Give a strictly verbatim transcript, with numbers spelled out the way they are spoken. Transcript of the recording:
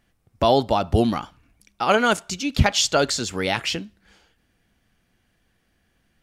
bowled by Bumrah. I don't know if, did you catch Stokes' reaction?